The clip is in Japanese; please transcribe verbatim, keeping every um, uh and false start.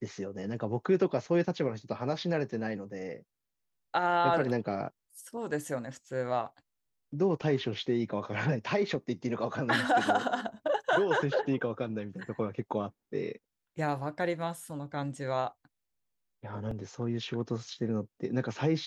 ですよね。なんか僕とかそういう立場の人と話し慣れてないので、やっぱりなんか、そうですよね、普通は。どう対処していいかわからない。対処って言っていいのかわかんないんですけど、どう接していいかわかんないみたいなところが結構あって。いや、わかります、その感じは。いや、なんでそういう仕事してるのって、なんか最初